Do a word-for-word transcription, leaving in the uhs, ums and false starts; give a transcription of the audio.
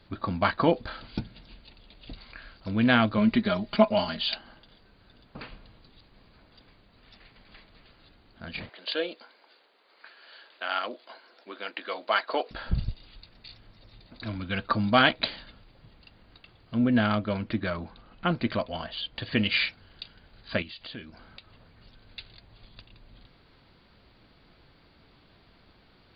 We come back up and we're now going to go clockwise. As you can see. Now we're going to go back up and we're going to come back and we're now going to go anti-clockwise to finish phase two.